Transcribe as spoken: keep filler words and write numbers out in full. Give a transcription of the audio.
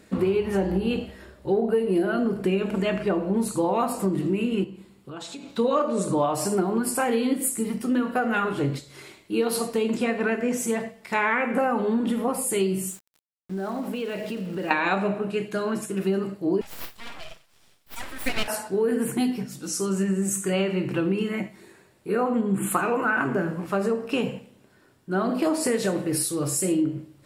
deles ali, ou ganhando tempo, né? Porque alguns gostam de mim. Eu acho que todos gostam, senão não estaria inscrito no meu canal, gente. E eu só tenho que agradecer a cada um de vocês. Não vir aqui brava porque estão escrevendo coisas. As coisas, né, que as pessoas às vezes escrevem pra mim, né? Eu não falo nada. Vou fazer o quê? Não que eu seja uma pessoa sem